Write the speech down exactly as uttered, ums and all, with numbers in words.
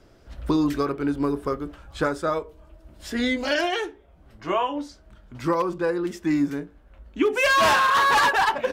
Fools load up in this motherfucker. Shouts out. See, man. Drones. Drones Daily Season. You be out.